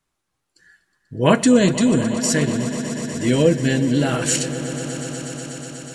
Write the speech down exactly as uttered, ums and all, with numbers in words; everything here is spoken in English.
What do I do when it's silent? The old man laughed.